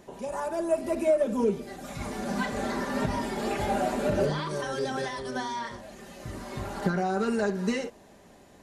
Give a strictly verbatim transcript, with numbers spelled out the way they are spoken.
Get عامل لك دقيقة قول. لا حول ولا قوة. كرامل لك دي